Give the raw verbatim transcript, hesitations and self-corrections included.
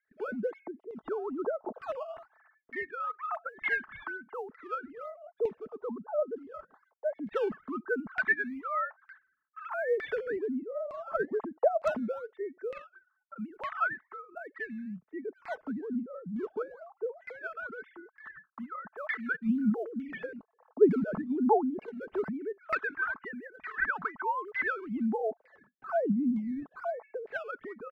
完的事情就有点不可了。你这他本身是周子的女儿，就死了这么大的女儿，但是周子跟他这个女儿还生了一个女儿，而且是假扮的这个名花二世来跟这个他自己的女儿约会啊。最后剩下来的是女儿叫什么阴谋女神。为什么她是阴谋女神呢？就是因为她跟他见面的时候是要伪装，是要有阴谋。太乙女才生下了这个